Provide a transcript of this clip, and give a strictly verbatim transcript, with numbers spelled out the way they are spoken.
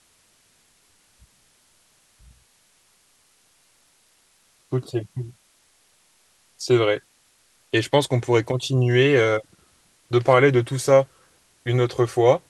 OK. C'est vrai et je pense qu'on pourrait continuer, heu, de parler de tout ça une autre fois.